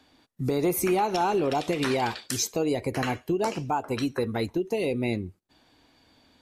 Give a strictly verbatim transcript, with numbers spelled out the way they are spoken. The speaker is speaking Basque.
Berezia da lorategia, historiak eta naturak bat egiten baitute hemen.